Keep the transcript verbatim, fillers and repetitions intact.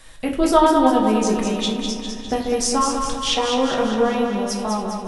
It was on one of these occasions that a soft shower of rain was falling.